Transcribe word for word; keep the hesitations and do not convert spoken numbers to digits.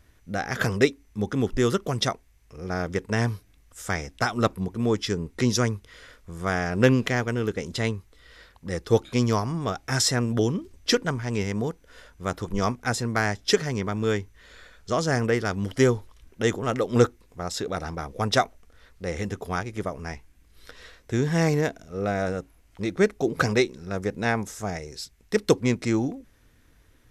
đã khẳng định một cái mục tiêu rất quan trọng là Việt Nam phải tạo lập một cái môi trường kinh doanh và nâng cao cái năng lực cạnh tranh để thuộc cái nhóm mà a sê an bốn trước năm hai nghìn không trăm hai mươi mốt và thuộc nhóm a sê an ba trước hai nghìn không trăm ba mươi. Rõ ràng đây là mục tiêu, đây cũng là động lực và sự đảm bảo quan trọng để hiện thực hóa cái kỳ vọng này. Thứ hai nữa là nghị quyết cũng khẳng định là Việt Nam phải tiếp tục nghiên cứu